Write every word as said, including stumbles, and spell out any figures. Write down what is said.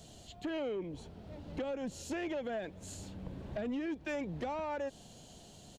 tombs, go to sing events, and you think God is